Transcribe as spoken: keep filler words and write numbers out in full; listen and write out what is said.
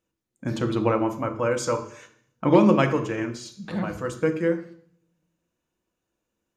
in terms of what I want from my players. So I'm going to Michael James, okay. my first pick here.